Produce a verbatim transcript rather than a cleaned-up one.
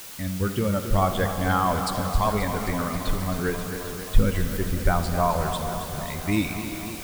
And we're doing a project now. It's going to probably end up being around two hundred, two hundred fifty thousand dollars maybe.